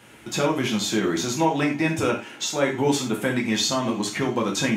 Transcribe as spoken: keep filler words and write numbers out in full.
The television series is not linked into Slade Wilson defending his son that was killed by the teen